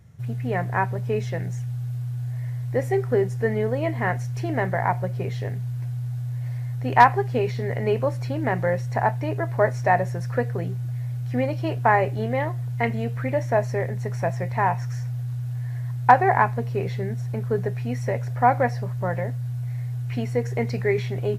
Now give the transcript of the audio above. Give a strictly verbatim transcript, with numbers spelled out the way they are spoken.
P P M applications. This includes the newly enhanced Team Member application. The application enables team members to update report statuses quickly, communicate via email, and view predecessor and successor tasks. Other applications include the P six Progress Reporter, P six Integration A